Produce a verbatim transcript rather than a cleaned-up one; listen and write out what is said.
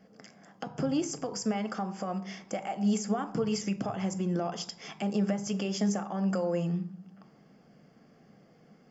A police spokesman confirmed that at least one police report has been lodged and investigations are ongoing.